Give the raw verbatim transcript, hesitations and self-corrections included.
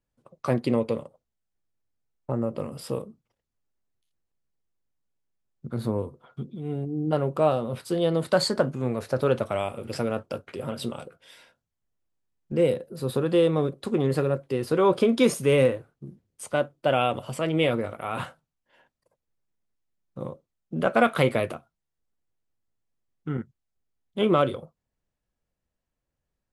換気の音の。あの後の、そう。なんかそう、んなのか、普通にあの、蓋してた部分が蓋取れたからうるさくなったっていう話もある。で、そう、それで、まあ、特にうるさくなって、それを研究室で使ったら、まあ、さすがに迷惑だから、そうだから買い替えた。うん。今あるよ。